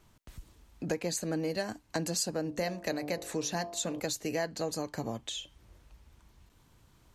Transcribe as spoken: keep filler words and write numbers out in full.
D'aquesta manera, ens assabentem que en aquest fossat són castigats els alcavots.